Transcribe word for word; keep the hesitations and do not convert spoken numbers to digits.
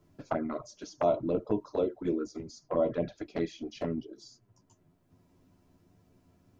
identify knots despite local colloquialisms or identification changes.